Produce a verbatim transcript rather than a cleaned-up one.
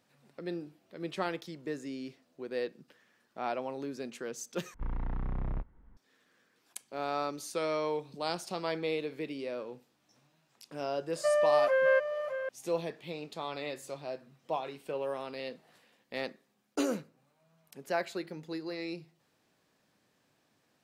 I've been I've been trying to keep busy with it. Uh, I don't want to lose interest. um, so last time I made a video, uh, this spot still had paint on it, still had body filler on it, and it's actually completely